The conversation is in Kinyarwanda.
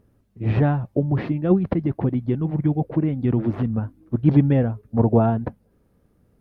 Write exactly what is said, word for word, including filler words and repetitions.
J Umushinga w'Itegeko rigena uburyo bwo kurengera ubuzima bw'ibimera mu Rwanda